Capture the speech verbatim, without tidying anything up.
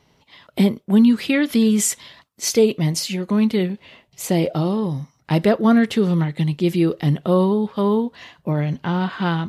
And when you hear these statements, you're going to say, oh, I bet one or two of them are going to give you an oh-ho or an aha.